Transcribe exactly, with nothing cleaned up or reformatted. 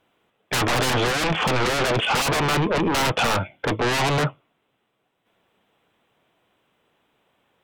Er war der Sohn von Lorenz Habermann und Martha, geb.